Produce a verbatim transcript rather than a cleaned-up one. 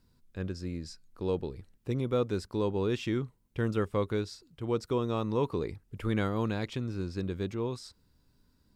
and disease globally. Thinking about this global issue turns our focus to what's going on locally, between our own actions as individuals